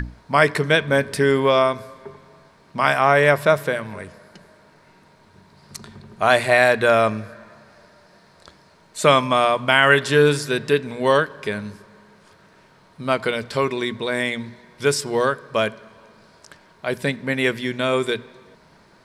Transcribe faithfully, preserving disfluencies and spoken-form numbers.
my commitment to uh, my I F F family. I had um, some uh, marriages that didn't work, and I'm not going to totally blame this work, but I think many of you know that